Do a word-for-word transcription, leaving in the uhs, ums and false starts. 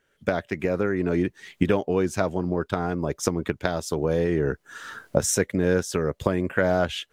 back together. You know, you, you don't always have one more time, like someone could pass away or a sickness or a plane crash.